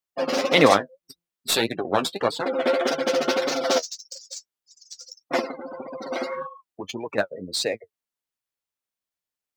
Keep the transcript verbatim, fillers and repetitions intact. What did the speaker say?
Anyway, so you can do one stick or so, which we'll look at in a sec.